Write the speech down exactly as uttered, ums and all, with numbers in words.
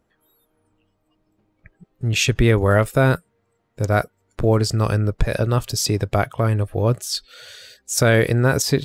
You should be aware of that, that that ward is not in the pit enough to see the back line of wards. So in that